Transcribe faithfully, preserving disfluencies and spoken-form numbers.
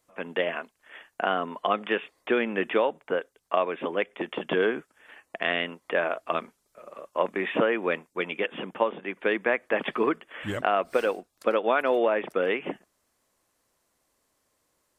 up and down. Um, I'm just doing the job that I was elected to do, and uh, I'm uh, obviously when, when you get some positive feedback, that's good. Yep. Uh, but it but it won't always be.